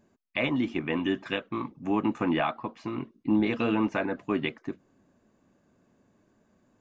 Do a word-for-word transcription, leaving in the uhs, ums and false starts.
Ähnliche Wendeltreppen wurden von Jacobsen in mehreren seiner Projekte